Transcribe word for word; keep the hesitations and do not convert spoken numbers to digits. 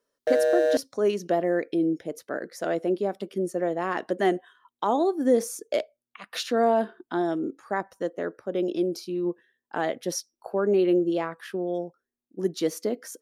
Pittsburgh just plays better in Pittsburgh. So I think you have to consider that. But then all of this extra um, prep that they're putting into uh, just coordinating the actual logistics